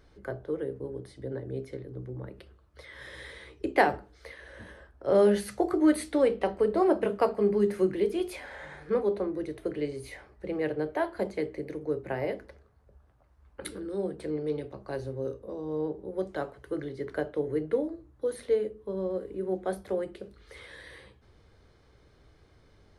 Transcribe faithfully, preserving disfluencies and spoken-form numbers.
которые вы вот себе наметили на бумаге. Итак, сколько будет стоить такой дом? Во-первых, как он будет выглядеть? Ну вот он будет выглядеть примерно так, хотя это и другой проект. Но, тем не менее, показываю. Вот так вот выглядит готовый дом после его постройки.